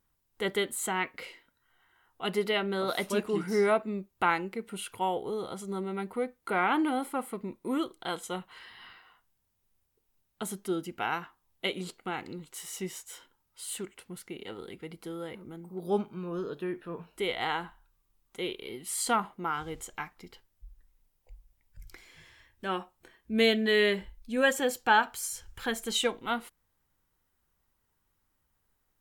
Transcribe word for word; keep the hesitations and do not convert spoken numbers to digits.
da den sank. Og det der med, at de kunne høre dem banke på skroget og sådan noget, men man kunne ikke gøre noget for at få dem ud, altså. Og så døde de bare af iltmangel til sidst. Sult måske, jeg ved ikke, hvad de døde af, men... Rum måde at dø på. Det er, det er så mareridtsagtigt. Nå, men uh, U S S Babs præstationer...